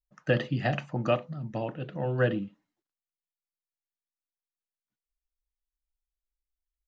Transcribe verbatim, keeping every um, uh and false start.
that he had forgotten about it already.